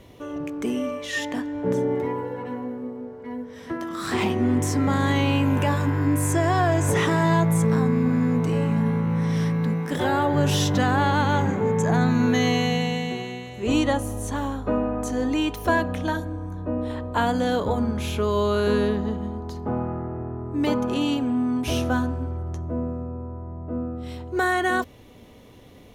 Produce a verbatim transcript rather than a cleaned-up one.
Die Stadt, doch hängt mein ganzes Herz an dir, du graue Stadt am Meer. Wie das zarte Lied verklang, alle Unschuld mit ihm schwand. Meiner